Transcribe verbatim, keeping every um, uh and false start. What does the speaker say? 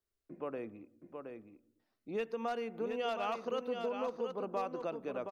पड़ेगी पड़ेगी। ये तुम्हारी दुनिया और आखिरत दोनों को बर्बाद करके रख